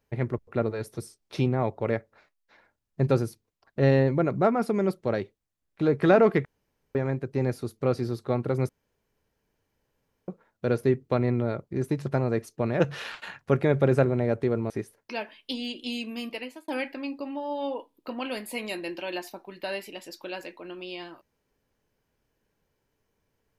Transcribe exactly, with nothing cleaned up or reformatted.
Ejemplo claro de esto es China o Corea. Entonces, eh, bueno, va más o menos por ahí. Cl- claro que obviamente tiene sus pros y sus contras, no es- pero estoy poniendo, estoy tratando de exponer porque me parece algo negativo el marxista. Claro, y, y me interesa saber también cómo, cómo lo enseñan dentro de las facultades y las escuelas de economía.